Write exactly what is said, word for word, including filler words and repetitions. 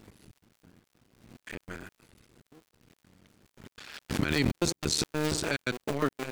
Amen. Many businesses and organizations